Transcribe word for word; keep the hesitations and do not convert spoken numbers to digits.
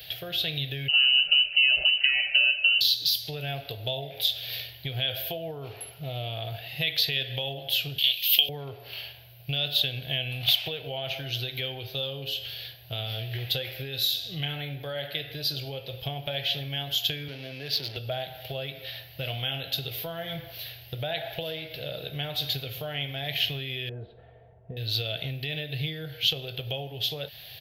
First thing you do is split out the bolts. You'll have four uh, hex head bolts and four nuts and, and split washers that go with those. Uh, you'll take this mounting bracket. This is what the pump actually mounts to, and then this is the back plate that'll mount it to the frame. The back plate uh, that mounts it to the frame actually is, is uh, indented here so that the bolt will slide.